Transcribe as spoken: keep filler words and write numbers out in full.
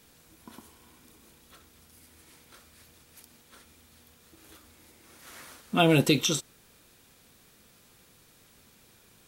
I'm going to take just